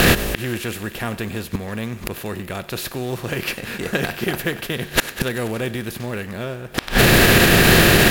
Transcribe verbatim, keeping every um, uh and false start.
he was just recounting his morning before he got to school. Like, yeah. like it became, he's like, oh, what'd I do this morning? Uh.